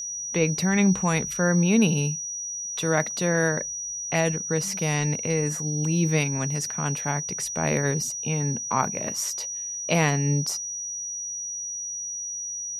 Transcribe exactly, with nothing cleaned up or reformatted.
big turning point for Muni. Director Ed Riskin is leaving when his contract expires in August. And